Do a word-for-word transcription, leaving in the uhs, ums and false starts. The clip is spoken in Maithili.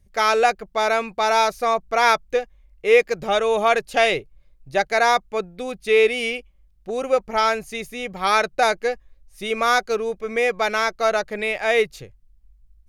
कालक परम्परासँ प्राप्त एक धरोहर छै जकरा पुद्दुचेरी पूर्व फ्रांसीसी भारतक सीमाक रूपमे बना कऽ रखने अछि।